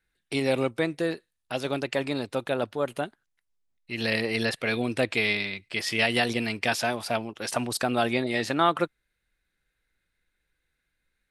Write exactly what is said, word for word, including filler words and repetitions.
Y de repente hace cuenta que alguien le toca la puerta y, le, y les pregunta que, que si hay alguien en casa, o sea, están buscando a alguien y ella dice, no, creo